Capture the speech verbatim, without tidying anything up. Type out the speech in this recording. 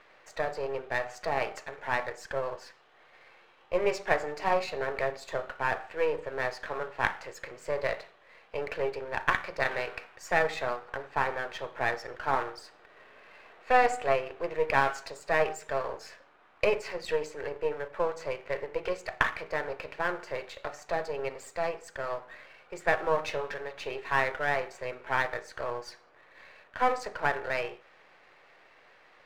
studying in both state and private schools. In this presentation, I'm going to talk about three of the most common factors considered, including the academic, social and financial pros and cons. Firstly, with regards to state schools, it has recently been reported that the biggest academic advantage of studying in a state school is that more children achieve higher grades than in private schools. Consequently,